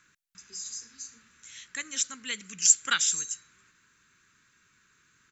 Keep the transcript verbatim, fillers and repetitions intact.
Конечно, блядь, будешь спрашивать.